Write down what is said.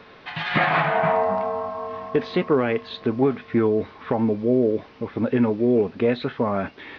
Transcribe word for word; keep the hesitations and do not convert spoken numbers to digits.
It separates the wood fuel from the wall, or from the inner wall of the gasifier,